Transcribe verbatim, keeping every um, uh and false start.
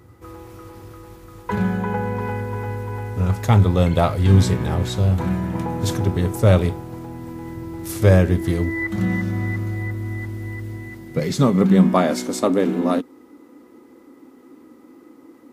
And I've kind of learned how to use it now, so it's going to be a fairly fair review. But it's not going to be unbiased because I really like